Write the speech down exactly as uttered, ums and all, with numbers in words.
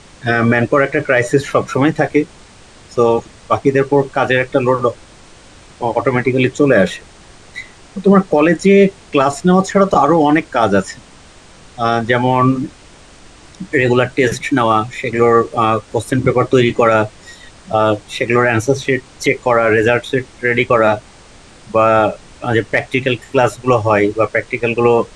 Manpower একটা crisis সবসময় থাকে, তো বাকিদের পর কাজের একটা লোড অটোমেটিক্যালি চলে আসে। তোমার কলেজে ক্লাস নেওয়া ছাড়া তো আরো অনেক কাজ আছে, যেমন রেগুলার টেস্ট নেওয়া, সেগুলোর কোশ্চেন পেপার তৈরি করা, সেগুলোর অ্যান্সার শিট চেক করা, রেজাল্ট শিট রেডি করা, বা যে প্র্যাকটিক্যাল ক্লাসগুলো হয় বা প্র্যাকটিক্যালগুলো